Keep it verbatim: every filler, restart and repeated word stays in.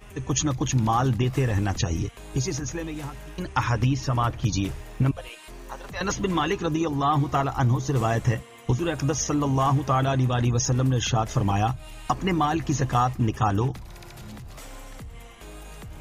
कुछ न कुछ माल देते रहना चाहिए। इसी सिलसिले में यहाँ तीन अहदीस समाअत कीजिए। नंबर एक, हजरत अनस बिन मालिक रदी अल्लाह ताला अन्हु से रिवायत है, हुजूर अक़दस सल्लल्लाहु ताला अलैहि वसल्लम ने इरशाद फरमाया, अपने माल की ज़कात निकालो